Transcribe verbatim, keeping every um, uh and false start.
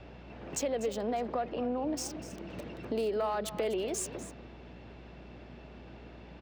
television, they've got enormously large bellies.